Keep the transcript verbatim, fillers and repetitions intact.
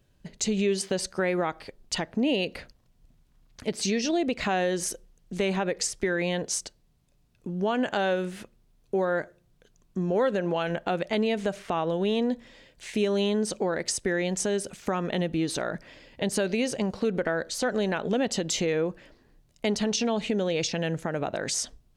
to use this gray rock technique, it's usually because they have experienced one of, or more than one of any of the following feelings or experiences from an abuser. And so these include, but are certainly not limited to, intentional humiliation in front of others.